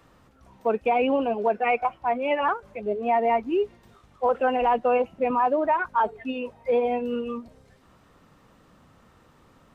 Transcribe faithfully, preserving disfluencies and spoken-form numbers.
porque hay uno en Huerta de Castañeda, que venía de allí, otro en el Alto de Extremadura, aquí en,